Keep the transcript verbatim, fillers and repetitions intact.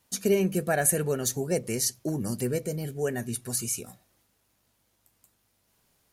creen que para hacer buenos juguetes uno debe tener buena disposición.